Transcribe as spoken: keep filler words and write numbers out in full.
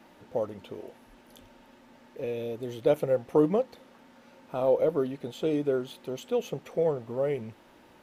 the parting tool. Uh, there's a definite improvement. However, you can see there's there's still some torn grain